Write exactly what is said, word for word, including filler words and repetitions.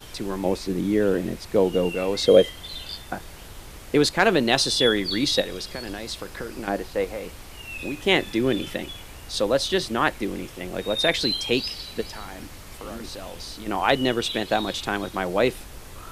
to her most of the year, and it's go, go, go. So it, uh, it was kind of a necessary reset. It was kind of nice for Kurt and I to say, hey, we can't do anything. So let's just not do anything. Like, let's actually take the time for ourselves. You know, I'd never spent that much time with my wife